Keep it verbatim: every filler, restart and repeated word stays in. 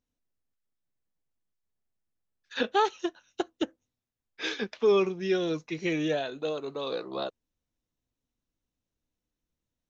Por Dios, qué genial. No, no, no, hermano.